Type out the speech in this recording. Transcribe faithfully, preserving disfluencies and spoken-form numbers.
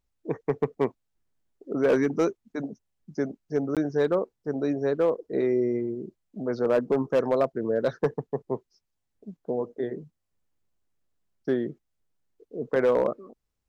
O sea, siendo, siendo, siendo sincero, siendo sincero, eh, me suena algo enfermo la primera, como que sí, pero